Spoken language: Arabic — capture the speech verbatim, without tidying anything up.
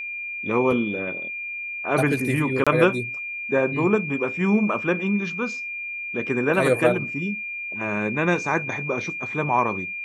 اللي هو الابل ابل تي تي في في والكلام والحاجات ده. دي. ده امم. دولت بيبقى فيهم افلام انجلش بس. لكن اللي انا ايوه بتكلم فعلا. فيه، آه ان انا ساعات بحب اشوف افلام عربي.